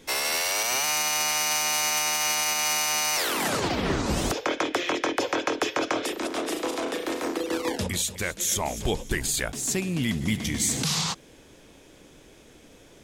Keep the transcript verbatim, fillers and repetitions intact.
Stetson, potência sem limites.